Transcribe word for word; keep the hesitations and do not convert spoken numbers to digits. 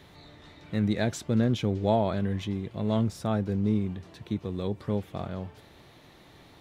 and the exponential wall energy alongside the need to keep a low profile.